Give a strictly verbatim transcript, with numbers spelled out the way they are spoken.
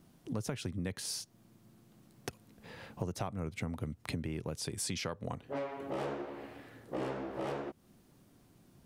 let's actually nix, the, well, the top note of the drum can, can be, let's say, C sharp one.